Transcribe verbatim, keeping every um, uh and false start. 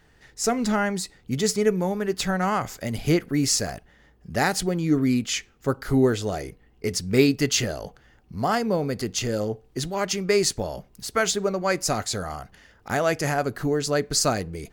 Sometimes you just need a moment to turn off and hit reset. That's when you reach for Coors Light. It's made to chill. My moment to chill is watching baseball, especially when the White Sox are on. I like to have a Coors Light beside me,